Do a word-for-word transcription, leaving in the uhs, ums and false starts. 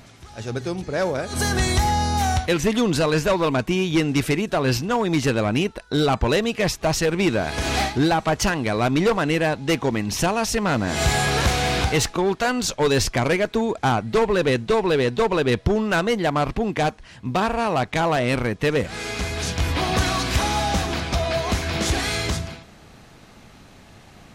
Això té un preu, eh? Els dilluns a les deu del matí i en diferit a les nou i mitja de la nit, la polèmica està servida. La Patxanga, la millor manera de començar la setmana. Escolta'ns o descarrega tu a w w w punt ametlla mar punt cat barra la cala R T V.